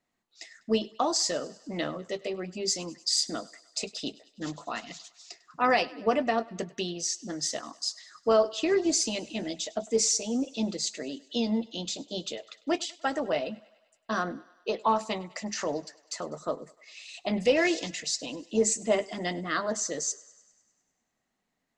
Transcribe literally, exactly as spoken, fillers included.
We also know that they were using smoke to keep them quiet. All right, what about the bees themselves? Well, here you see an image of this same industry in ancient Egypt, which, by the way, um, it often controlled Tel Lehov. And very interesting is that an analysis